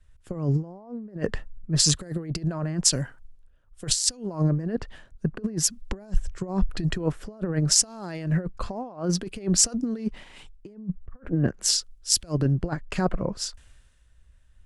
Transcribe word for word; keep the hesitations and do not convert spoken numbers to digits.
For a long minute, Missus Gregory did not answer. For so long a minute that Billy's breath dropped into a fluttering sigh, and her cause became suddenly impertinence, spelled in black capitals.